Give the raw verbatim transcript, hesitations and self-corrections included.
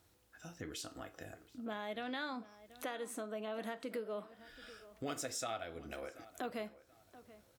I thought they were something like that. I don't know. That is something I would have to Google. Once I saw it, I would know it. Okay. Okay.